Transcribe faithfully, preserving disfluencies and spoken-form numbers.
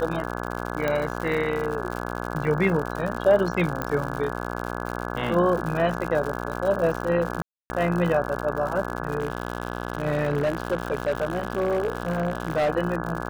Customer या ऐसे जो भी होते हैं शायद उसी में होते होंगे। तो मैं ऐसे क्या करता था, ऐसे टाइम में जाता था बाहर, लंच जब करता था मैं तो गार्डन में घूमते